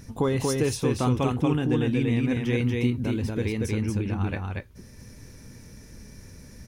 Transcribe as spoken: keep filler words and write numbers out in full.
Queste, Queste soltanto, soltanto alcune delle linee emergenti dall'esperienza giubilare.